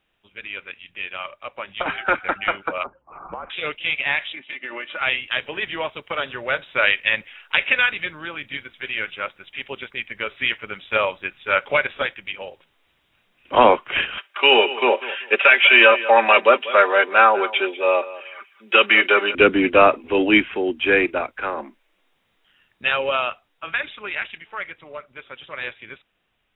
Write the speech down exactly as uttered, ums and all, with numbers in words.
video that you did uh, up on YouTube with their new uh, Macho King action figure, which I, I believe you also put on your website. And I cannot even really do this video justice. People just need to go see it for themselves. It's uh, quite a sight to behold. Oh, cool, cool. It's actually up on my website right now, which is uh, w w w dot the lethal j dot com. Now, uh, eventually, actually, before I get to what, this, I just want to ask you this